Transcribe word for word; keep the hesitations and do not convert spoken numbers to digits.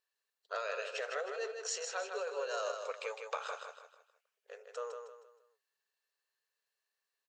A ver, es que Rowlet sí es algo de volador, porque es un pájaro. Entonces...